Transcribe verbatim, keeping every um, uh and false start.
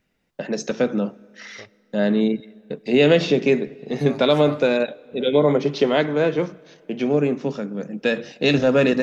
احنا استفدنا صح. يعني. هي ماشيه كده. صح طالما صح. انت الامور ما مشيتش معاك بقى، شوف الجمهور ينفخك بقى، انت ايه الغباء ده؟